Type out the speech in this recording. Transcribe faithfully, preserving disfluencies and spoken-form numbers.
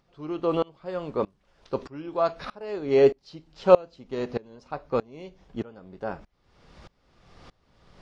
두루 도는 화연금, 또 불과 칼에 의해 지켜지게 되는 사건이 일어납니다.